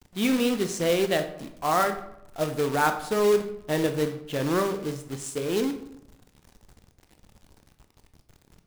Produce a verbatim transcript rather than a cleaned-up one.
Do you mean to say that the art of the rhapsode and of the general is the same?